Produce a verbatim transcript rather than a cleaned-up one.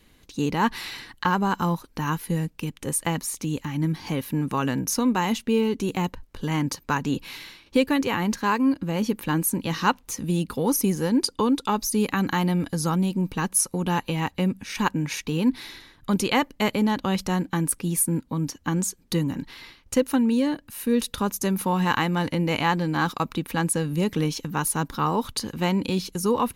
jeder, aber auch dafür gibt es Apps, die einem helfen wollen. Zum Beispiel die App Plant Buddy. Hier könnt ihr eintragen, welche Pflanzen ihr habt, wie groß sie sind und ob sie an einem sonnigen Platz oder eher im Schatten stehen. Und die App erinnert euch dann ans Gießen und ans Düngen. Tipp von mir, fühlt trotzdem vorher einmal in der Erde nach, ob die Pflanze wirklich Wasser braucht. Wenn ich so oft